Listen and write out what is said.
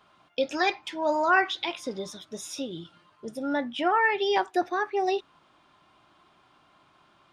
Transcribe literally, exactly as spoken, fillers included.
It led to a large exodus of the city, with the majority of the population